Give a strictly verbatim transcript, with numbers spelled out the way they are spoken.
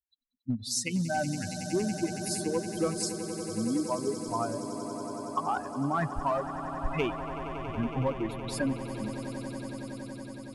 In the same manner, drink with sword thrust when you are required. I, on my part, paid when orders were sent to me.